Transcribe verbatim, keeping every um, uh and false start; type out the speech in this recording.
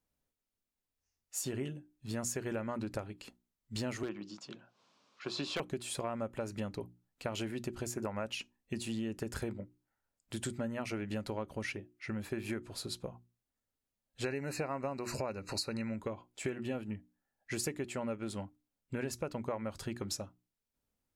Cyril vient serrer la main de Tariq. « Bien joué, lui dit-il. Je suis sûr que tu seras à ma place bientôt, car j'ai vu tes précédents matchs et tu y étais très bon. De toute manière, je vais bientôt raccrocher. Je me fais vieux pour ce sport. J'allais me faire un bain d'eau froide pour soigner mon corps. Tu es le bienvenu. Je sais que tu en as besoin. Ne laisse pas ton corps meurtri comme ça. »